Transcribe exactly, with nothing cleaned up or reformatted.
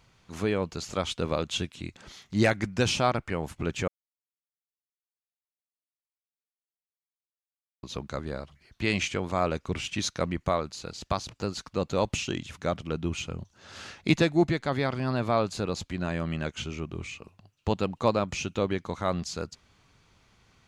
wyją te straszne walczyki, jak deszarpią wplecioną kawiarnię. Pięścią walę, kur ściska mi palce, spasm tęsknoty, o przyjdź w gardle duszę. I te głupie kawiarniane walce rozpinają mi na krzyżu duszę. Potem konam przy tobie, kochance,